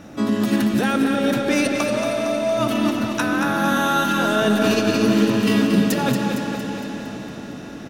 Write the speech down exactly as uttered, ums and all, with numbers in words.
That may be all I need.